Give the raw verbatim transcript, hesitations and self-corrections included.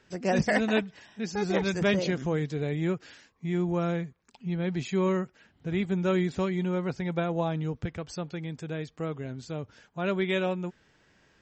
together. This is an, ad- this is an adventure for you today. You, you, uh, you may be sure that even though you thought you knew everything about wine, you'll pick up something in today's program. So why don't we get on the